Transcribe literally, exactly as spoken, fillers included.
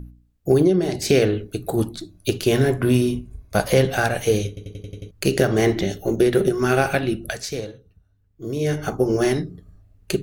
Winyo me achiel ikuch ikin adui pa L R A kikamente obedo imara alip achiel mia abung'wen